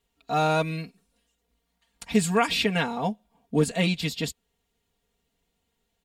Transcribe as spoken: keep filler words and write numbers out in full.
Um, his rationale was age is just